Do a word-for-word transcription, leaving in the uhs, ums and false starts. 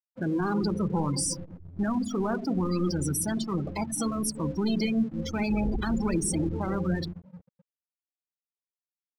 The land of the horse, known throughout the world as a center of excellence for breeding, training, and racing thoroughbred.